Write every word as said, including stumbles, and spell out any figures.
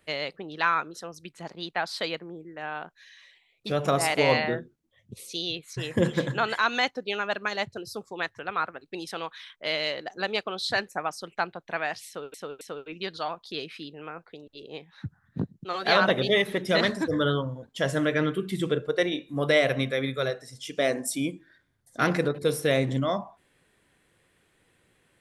E quindi là mi sono sbizzarrita a scegliermi il, il C'è la potere. squad. Sì, sì. Non, ammetto di non aver mai letto nessun fumetto della Marvel, quindi sono, eh, la, la mia conoscenza va soltanto attraverso so, so, i videogiochi e i film, quindi non Eh, guarda che odiarmi. poi effettivamente sembrano, cioè sembra che hanno tutti i superpoteri moderni, tra virgolette, se ci pensi, Sì. anche Doctor Strange, no?